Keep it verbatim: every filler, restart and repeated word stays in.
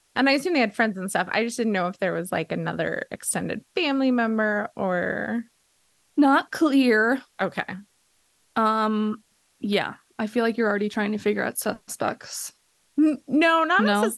And I assume they had friends and stuff. I just didn't know if there was like another extended family member or not clear. Okay. Um, yeah. I feel like you're already trying to figure out suspects. N- no, not no. Necess-